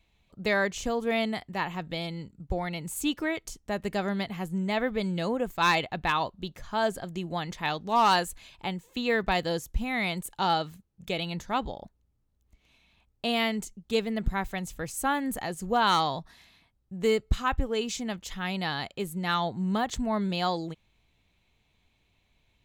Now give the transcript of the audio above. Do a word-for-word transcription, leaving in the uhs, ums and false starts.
There are children that have been born in secret that the government has never been notified about because of the one-child laws and fear by those parents of getting in trouble. And given the preference for sons as well, the population of China is now much more male.